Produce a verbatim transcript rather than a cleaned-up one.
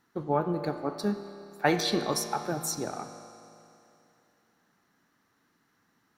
gewordene Gavotte, Veilchen aus Abbazia.